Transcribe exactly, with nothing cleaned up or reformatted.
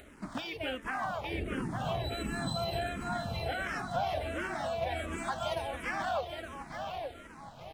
Hebrew power. Hebrew power. Hebrew power.